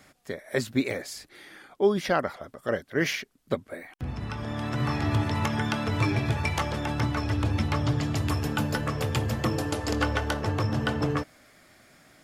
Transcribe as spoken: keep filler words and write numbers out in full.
اس بي اس ويشارح بقرأ رش طبي.